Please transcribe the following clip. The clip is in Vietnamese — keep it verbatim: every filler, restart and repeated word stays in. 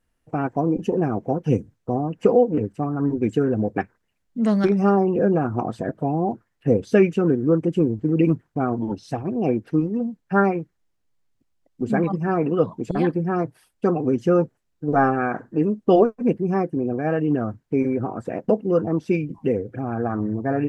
Và có những chỗ nào có thể có chỗ để cho năm mươi người chơi là một này. Vâng ạ. Thứ hai nữa là họ sẽ có thể xây cho mình luôn cái chương trình team building vào buổi sáng ngày thứ hai, buổi sáng ngày thứ hai đúng rồi, buổi sáng ngày thứ hai cho mọi người chơi. Và đến tối ngày thứ hai thì mình làm gala dinner, thì họ sẽ bốc luôn em xê để à, làm gala